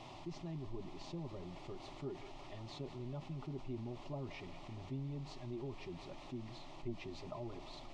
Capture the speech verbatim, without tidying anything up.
This neighbourhood is celebrated for its fruit, and certainly nothing could appear more flourishing than the vineyards and the orchards of figs, peaches and olives.